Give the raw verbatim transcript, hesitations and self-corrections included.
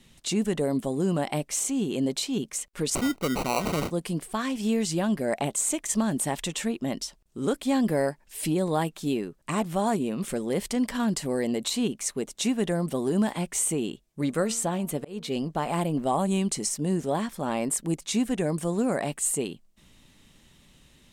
Juvederm Voluma X C in the cheeks for sleep and fall, looking five years younger at six months after treatment. Look younger, feel like you. Add volume for lift and contour in the cheeks with Juvederm Voluma X C. Reverse signs of aging by adding volume to smooth laugh lines with Juvederm Volure X C.